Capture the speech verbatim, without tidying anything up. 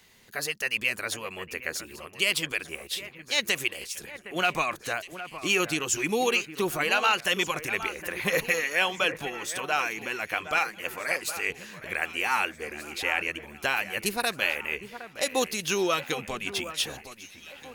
Casetta di pietra su a Monte Casino, dieci per dieci, niente finestre, una porta, io tiro sui muri, tu fai la malta e mi porti le pietre. È un bel posto, dai, bella campagna, foreste, grandi alberi, c'è aria di montagna, ti farà bene. E butti giù anche un po' di ciccia.